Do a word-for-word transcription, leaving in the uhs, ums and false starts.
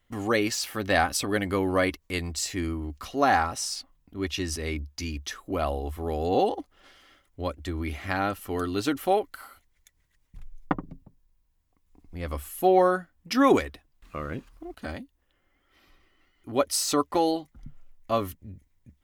brace for that. So we're going to go right into class, which is a D twelve roll. What do we have for lizard folk? We have a four, druid. All right. Okay. What circle of